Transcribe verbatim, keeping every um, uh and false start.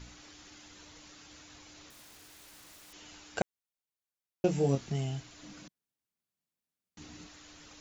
Животные.